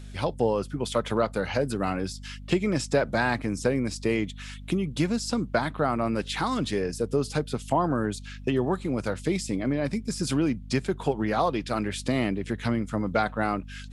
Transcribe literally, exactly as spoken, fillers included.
helpful as people start to wrap their heads around is taking a step back and setting the stage. Can you give us some background on the challenges that those types of farmers that you're working with are facing? I mean, I think this is a really difficult reality to understand if you're coming from a background